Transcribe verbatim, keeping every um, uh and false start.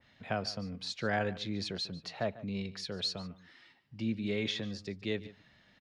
have some strategies or some techniques or some deviations to give